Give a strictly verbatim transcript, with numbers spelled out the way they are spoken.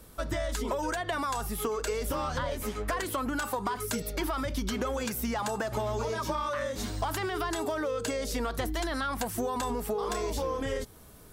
Oh, red them was so easy. So easy. Carry some do not for back seat. If I make it, you don't wait, you see, I'm over call. What's in my van location or testing an arm for four more formation.